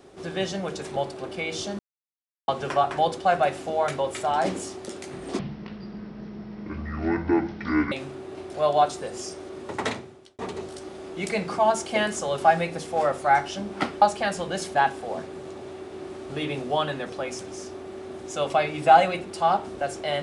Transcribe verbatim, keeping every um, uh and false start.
division, which is multiplication. I'll divide, multiply by four on both sides. And you end up getting... Well, watch this. You can cross-cancel, if I make this four a fraction, cross-cancel this that four, leaving one in their places. So if I evaluate the top, that's n.